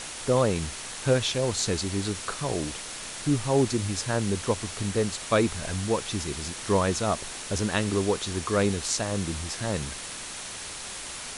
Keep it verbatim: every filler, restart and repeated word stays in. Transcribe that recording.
Dying, Herschel says it is of cold, who holds in his hand the drop of condensed vapour and watches it as it dries up, as an angler watches a grain of sand in his hand.